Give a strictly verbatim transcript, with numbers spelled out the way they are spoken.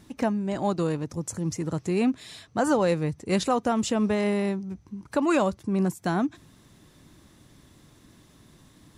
מיקה מאוד אוהבת רוצחים סדרתיים. מה זה אוהבת? יש לה אותם שם בכמויות, מן הסתם.